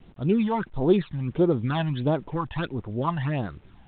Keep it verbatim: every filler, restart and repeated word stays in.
A New York policeman could have managed that quartet with one hand.